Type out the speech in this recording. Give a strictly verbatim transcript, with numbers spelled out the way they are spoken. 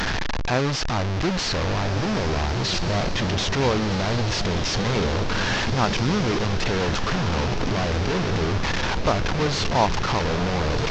As I did so, I realized that to destroy United States mail not merely entailed criminal liability, but was off-color morally.